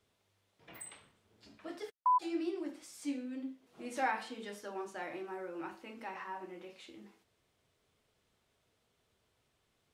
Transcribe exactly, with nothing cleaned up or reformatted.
What the f do you mean with soon? These are actually just the ones that are in my room. I think I have an addiction.